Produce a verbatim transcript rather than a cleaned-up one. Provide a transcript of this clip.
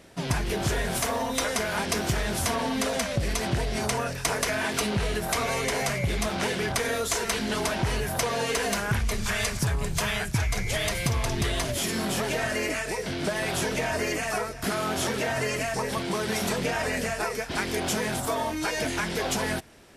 I can transform, I can, I can transform you. Anything you want, I can, I can get it for you. Like you're my baby girl, so you know I did it for you. I can trans, I can trans, I can transform you. Shoes, you got it. Bags, you got it. Cars, you got it. Money, you got it. I can, I can transform, I can, I can transform.